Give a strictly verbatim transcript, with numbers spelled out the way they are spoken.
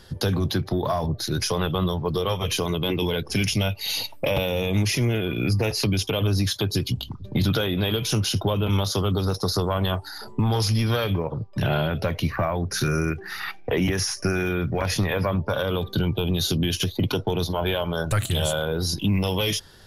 tego typu aut, czy one będą wodorowe, czy one będą elektryczne, e, musimy zdać sobie sprawę z ich specyfiki. I tutaj najlepszym przykładem masowego zastosowania możliwego e, takich aut e, jest e, właśnie Evan kropka p l, o którym pewnie sobie jeszcze chwilkę porozmawiamy. Tak jest. E, z Innovation